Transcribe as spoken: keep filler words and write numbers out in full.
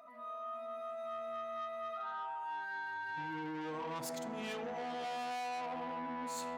You asked me once